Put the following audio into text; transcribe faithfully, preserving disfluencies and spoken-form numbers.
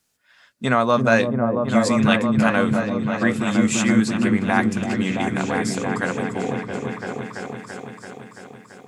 You know, I love that, you know, using like kind of briefly used shoes and giving back to the community in that way is so incredibly cool.